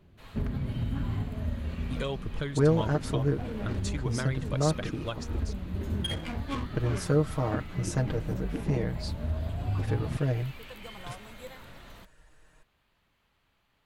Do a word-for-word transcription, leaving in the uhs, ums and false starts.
The Earl proposed will to Margaret Cook, and the two were married by special license. But in so far consenteth as it fears, if it refrain,